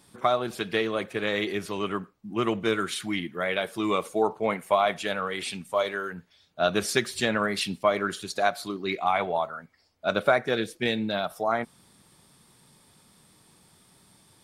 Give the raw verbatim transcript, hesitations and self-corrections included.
Pilots, a day like today is a little little bittersweet, right? I flew a four point five generation fighter, and uh, the sixth generation fighter is just absolutely eye-watering. Uh, the fact that it's been uh, flying